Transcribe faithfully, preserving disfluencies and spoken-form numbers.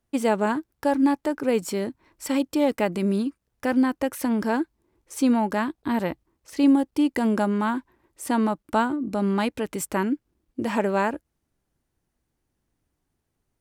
बे बिजाबआ कर्नाटक रायजो साहित्य एकादेमि, कर्नाटक संघ, शिम'गा आरो श्रीमती गंगाम्मा स'मप्पा ब'म्मई प्रतिष्ठान, धारवाड़